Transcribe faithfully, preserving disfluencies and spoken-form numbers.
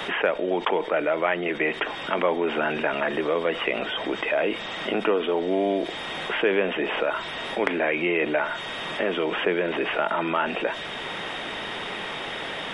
ukuxoxa labanye bethu abakuzandla ngale babatshengisa ukuthi hayi into zokusebenzisa udlakela ezokusebenzisa amandla